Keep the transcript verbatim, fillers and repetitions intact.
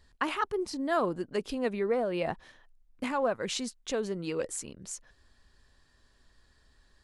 I happen to know that the King of Euralia... However, she's chosen you, it seems.